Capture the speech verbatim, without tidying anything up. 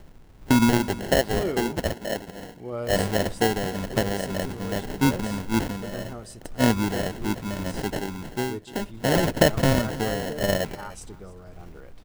was understood as how it sits under that, which if you look at it, has to go right under it.